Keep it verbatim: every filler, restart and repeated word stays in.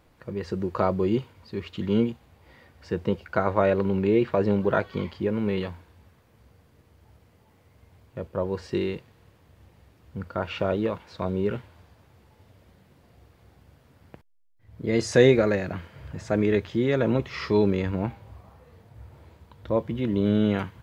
cabeça do cabo aí, seu estilingue. Você tem que cavar ela no meio e fazer um buraquinho aqui no meio, ó. É pra você encaixar aí, ó, sua mira. E é isso aí, galera. Essa mira aqui, ela é muito show mesmo, ó. Top de linha.